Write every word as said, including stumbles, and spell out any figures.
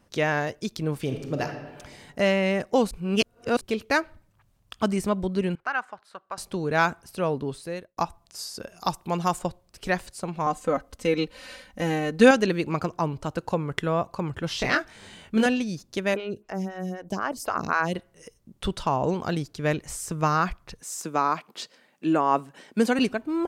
ikke, ikke noe fint med det. Eh, og enkelte av de som har bodd rundt der har fått såpass store stråledoser at, at man har fått kreft som har ført til eh, død, eller man kan anta at det kommer til å, kommer til å skje. Men allikevel eh, der så er totalen allikevel svært, svært lav. Men så har det likevel